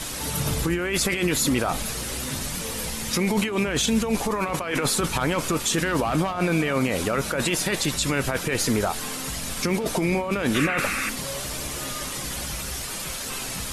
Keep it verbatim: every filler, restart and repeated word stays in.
브이오에이 세계뉴스입니다. 중국이 오늘 신종 코로나 바이러스 방역 조치를 완화하는 내용의 열 가지 새 지침을 발표했습니다. 중국 국무원은 이날